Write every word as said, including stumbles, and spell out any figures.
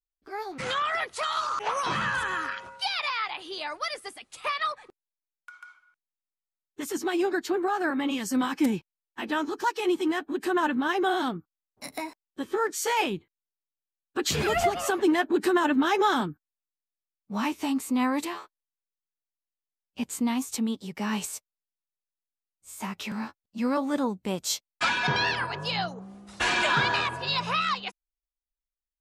Girl, Naruto! Get out of here! What is this, a kennel? This is my younger twin brother, Mini Uzumaki. I don't look like anything that would come out of my mom. Uh, the third Sade. But she looks like something that would come out of my mom. Why thanks, Naruto? It's nice to meet you guys. Sakura, you're a little bitch. What's the matter with you? I'm asking you how you...